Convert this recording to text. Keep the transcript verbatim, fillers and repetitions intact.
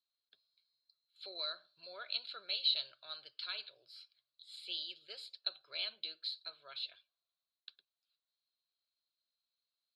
For more information on the titles, see List of Grand Dukes of Russia.